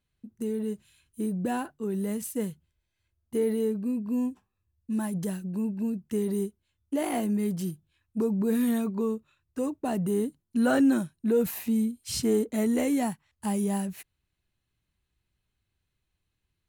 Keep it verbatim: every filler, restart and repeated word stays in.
Tèrè igbá ò lẹ́sẹ̀, tèrè gúngún májà gúngún tèrè lẹ́ẹ̀mejì, gbogbo ẹranko tó pàdé lọ́nà ló fi ṣe ẹlẹ́yà àyàfi